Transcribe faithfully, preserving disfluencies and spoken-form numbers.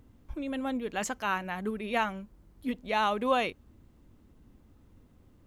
พรุ่งนี้มันวันหยุดราชการนะดูดิยังหยุดยาวด้วย